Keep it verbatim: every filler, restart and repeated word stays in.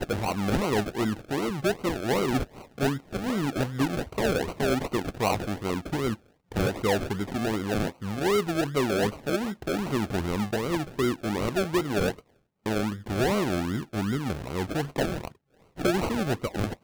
They have married in four different ways, and three of these polls hold state classes and ten. Paul tells the testimony that worthy of the Lord, holy pleasing for him, blind faith on every good work, and glory in the knowledge of God. So we see what that was